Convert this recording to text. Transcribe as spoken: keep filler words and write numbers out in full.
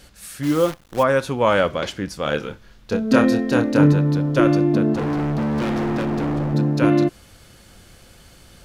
für Wire-to-Wire beispielsweise.